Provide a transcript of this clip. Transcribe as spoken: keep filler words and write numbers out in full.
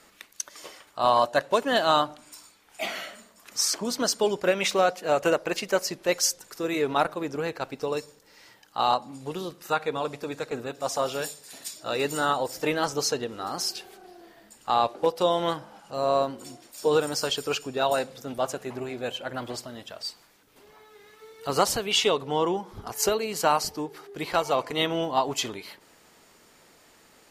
A, tak poďme a skúsme spolu premýšľať, a teda prečítať si text, ktorý je v Markovi druhej kapitole. A budú to také, mali by to byť také dve pasáže. Jedna od trinásť do sedemnásť. A potom uh, pozrieme sa ešte trošku ďalej, ten dvadsiaty druhý verš, ak nám zostane čas. A zase vyšiel k moru a celý zástup prichádzal k nemu a učil ich.